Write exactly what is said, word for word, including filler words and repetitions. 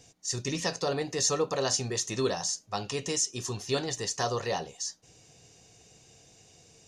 Se utiliza actualmente solo para las investiduras, banquetes y funciones de estado reales.